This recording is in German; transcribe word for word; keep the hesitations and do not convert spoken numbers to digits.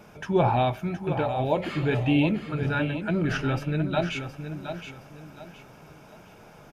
Naturhafen und der Ort über den und seinen angeschlossenen Landschaften.